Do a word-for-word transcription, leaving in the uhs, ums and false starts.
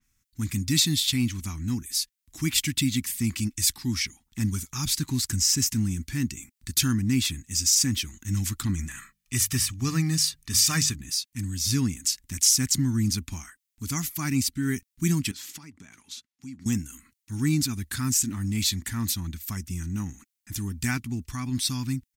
When conditions change without notice, quick strategic thinking is crucial, and with obstacles consistently impending, determination is essential in overcoming them. It's this willingness, decisiveness, and resilience that sets Marines apart. With our fighting spirit, we don't just fight battles, we win them. Marines are the constant our nation counts on to fight the unknown, and through adaptable problem solving,